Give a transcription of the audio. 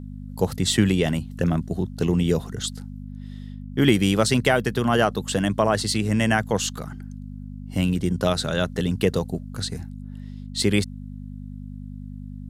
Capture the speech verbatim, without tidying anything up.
kohti syliäni tämän puhuttelun johdosta. Yliviivasin käytetyn ajatuksen, en palaisi siihen enää koskaan. Hengitin taas ja ajattelin ketokukkasia. Siris